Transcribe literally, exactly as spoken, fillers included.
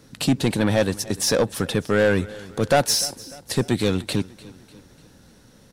keep thinking in my head it's, it's set up for Tipperary, but that's typical Kil